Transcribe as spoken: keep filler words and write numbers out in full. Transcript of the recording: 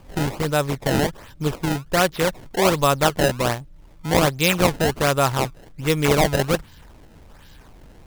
शीशे दा बी थल्ले मुसीबतां च होर बाद्धा करदा है। मैं अग्गें गै सोचा दा हा जे मेरा बजट